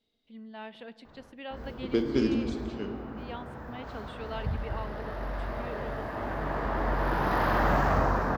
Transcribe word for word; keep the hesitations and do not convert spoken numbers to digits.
Filmler açıkçası biraz da Batman'i çok geleceği seviyorum. yansıtmaya çalışıyorlar gibi algıladım. Çünkü robotlar